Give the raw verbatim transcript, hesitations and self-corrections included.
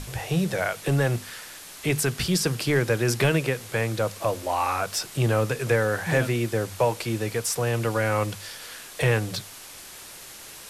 pay that. And then it's a piece of gear that is going to get banged up a lot. You know, they're heavy, yeah. they're bulky, they get slammed around. And